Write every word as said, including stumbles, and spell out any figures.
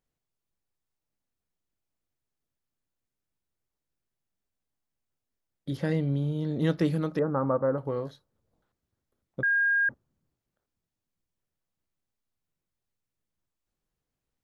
Hija de mil. Y no te dijo, no te dio nada más para los juegos.